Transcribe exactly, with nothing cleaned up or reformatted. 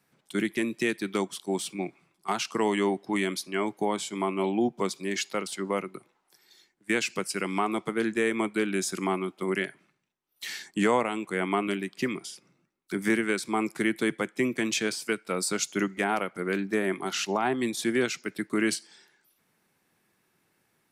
Turi kentėti daug skausmų. Aš kraujo aukų jiems neaukosiu, mano lūpos neištars jų vardą. Viešpats yra mano paveldėjimo dalis ir mano taurė. Jo rankoje mano likimas. Virvės man krito į patinkančias vietas, aš turiu gerą paveldėjimą. Aš laiminsiu viešpatį, kuris